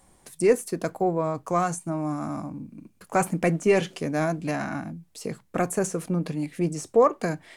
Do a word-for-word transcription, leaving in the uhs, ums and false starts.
в детстве такого классного, классной поддержки, да, для всех процессов внутренних в виде спорта,